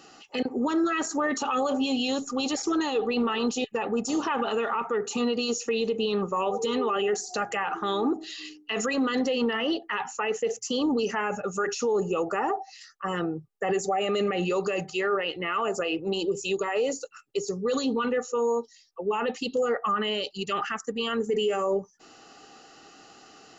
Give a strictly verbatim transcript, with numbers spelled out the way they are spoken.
And one last word to all of you youth, we just want to remind you that we do have other opportunities for you to be involved in while you're stuck at home. Every Monday night at five fifteen, we have virtual yoga. Um, that is why I'm in my yoga gear right now as I meet with you guys. It's really wonderful. A lot of people are on it. You don't have to be on video.